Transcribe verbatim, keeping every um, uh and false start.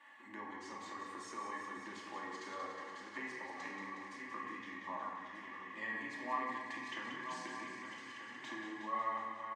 building some sort of facility for the displaced uh, the baseball team from P G Park. And he's wanting to teach Turner City to uh,